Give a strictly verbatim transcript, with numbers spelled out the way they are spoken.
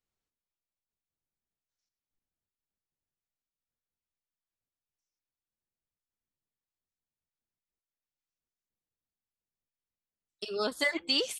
¿Y vos sentís